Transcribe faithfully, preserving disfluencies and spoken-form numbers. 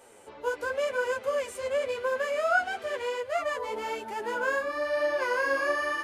乙女は恋するにも迷わなかれなら願いかなわん